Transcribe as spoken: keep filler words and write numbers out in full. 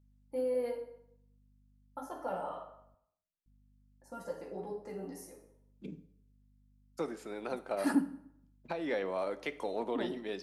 で、朝からその人たち踊ってるんですよ。そうですね。なんか、海外は結構踊るイうん。メージ